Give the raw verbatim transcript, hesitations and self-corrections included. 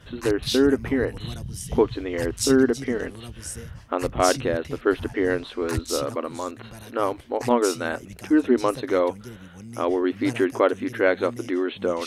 This is their third appearance, quotes in the air, third appearance on the podcast. The first appearance was uh, about a month, no, longer than that, two or three months ago, uh, where we featured quite a few tracks off the Doer Stone.